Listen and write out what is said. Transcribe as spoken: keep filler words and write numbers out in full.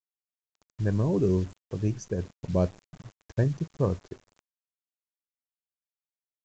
The model predicts that for about twenty thirty